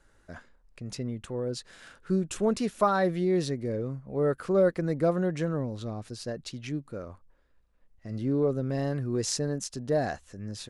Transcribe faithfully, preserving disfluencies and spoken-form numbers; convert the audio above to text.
continued Torres, who twenty-five years ago were a clerk in the Governor General's office at Tijuco. And you are the man who was sentenced to death in this